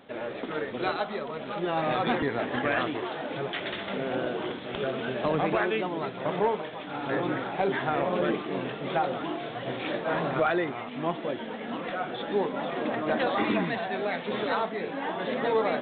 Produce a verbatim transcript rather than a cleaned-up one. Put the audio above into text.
لا ابيض لا ابيض اول شيء مبروك حلحه ان شاء الله ابو علي موفق مشكور الله يعطيك العافيه مشكور